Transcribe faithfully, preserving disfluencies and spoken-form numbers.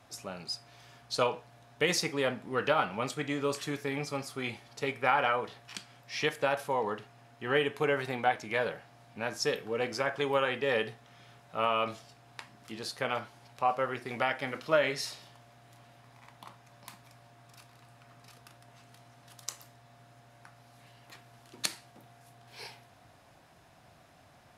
this lens. So basically I'm, we're done. Once we do those two things, once we take that out, shift that forward, you're ready to put everything back together. And that's it. What exactly what I did, um, you just kind of pop everything back into place.